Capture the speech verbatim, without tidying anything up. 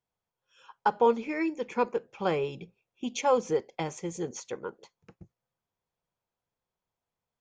Upon hearing the trumpet played, he chose it as his instrument.